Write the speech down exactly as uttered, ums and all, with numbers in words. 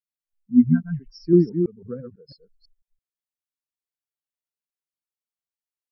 We have cereal for the breakfast.